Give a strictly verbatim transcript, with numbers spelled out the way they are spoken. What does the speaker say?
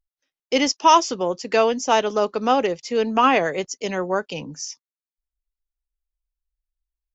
It is possible to go inside a locomotive to admire its inner workings.